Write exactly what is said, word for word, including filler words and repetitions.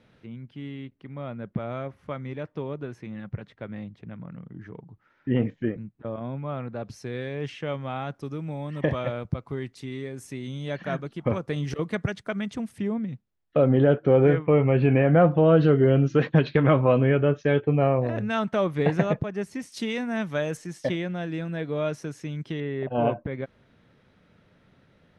Sim, que, que, mano, é pra família toda, assim, né, praticamente, né, mano, o jogo. Sim, sim. Então, mano, dá pra você chamar todo mundo pra, pra curtir, assim, e acaba que, pô, tem jogo que é praticamente um filme. Família toda, pô, imaginei a minha avó jogando isso aí. Acho que a minha avó não ia dar certo, não, É, mano. não, talvez ela pode assistir, né? Vai assistindo ali um negócio assim que, pô, Ah, pegar